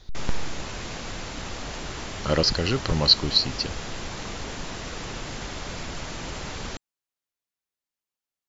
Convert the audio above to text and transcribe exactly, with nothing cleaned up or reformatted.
Расскажи про Москву-Сити.